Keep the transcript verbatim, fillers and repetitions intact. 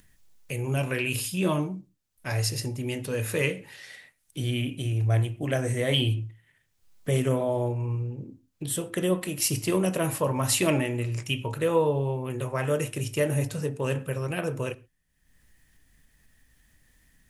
en una religión a ese sentimiento de fe y, y manipula desde ahí. Pero mm, yo creo que existió una transformación en el tipo, creo en los valores cristianos estos de poder perdonar, de poder...